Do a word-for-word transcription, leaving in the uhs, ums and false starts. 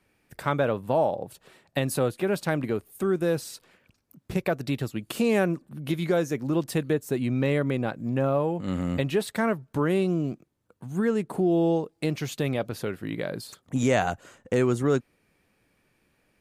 the combat evolved. And so it's given us time to go through this, pick out the details we can, give you guys like little tidbits that you may or may not know, mm-hmm. and just kind of bring really cool, interesting episode for you guys. Yeah, it was really